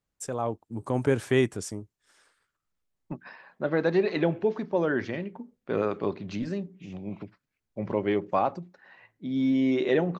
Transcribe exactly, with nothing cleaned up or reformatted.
sei lá, o, o cão perfeito, assim. Na verdade, ele, ele é um pouco hipoalergênico, pelo, pelo que dizem, nunca comprovei o fato, e ele é um